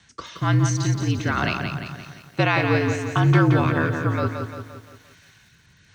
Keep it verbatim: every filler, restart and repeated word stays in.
constantly drowning, that I was underwater for most